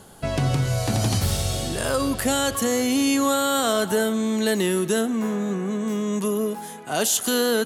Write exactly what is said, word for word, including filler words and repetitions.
لو کاتەی وادەم لە نێودەم بوو عەشقت